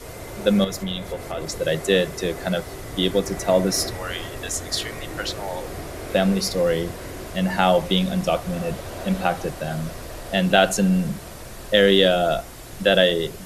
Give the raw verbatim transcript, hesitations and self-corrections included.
the most meaningful projects that I did, to kind of be able to tell this story, this extremely personal family story, and how being undocumented impacted them. And that's an area that I